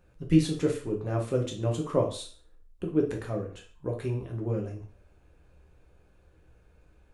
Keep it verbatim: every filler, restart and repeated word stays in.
The piece of driftwood now floated not across, but with the current, rocking and whirling.